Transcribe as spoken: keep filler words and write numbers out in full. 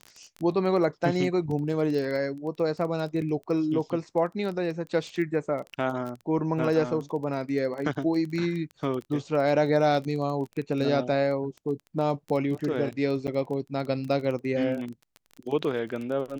वो तो मेरे को लगता नहीं है कोई घूमने वाली जगह है, वो तो ऐसा बना दिया लोकल लोकल स्पॉट नहीं होता जैसा चर्च स्ट्रीट जैसा, हाँ कोरमंगला जैसा हाँ। उसको बना दिया है भाई। कोई भी ओके। दूसरा ऐरा गैरा आदमी वहां उठ के चले हाँ, जाता है, उसको इतना वो तो पॉल्यूटेड कर है। दिया, उस जगह को इतना गंदा कर दिया है। हम्म वो तो है, गंदा